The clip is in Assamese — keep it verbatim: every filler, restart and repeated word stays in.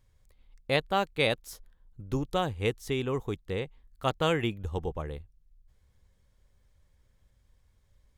এটা কেটচ্ দুটা হেড ছেইলৰ সৈতে কাটাৰ-ৰিগড্ হ'ব পাৰে।